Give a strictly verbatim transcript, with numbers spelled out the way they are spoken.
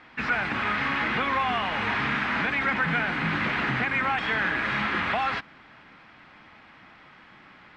Lurall, Minnie Riperton, Kenny Rogers, Boss.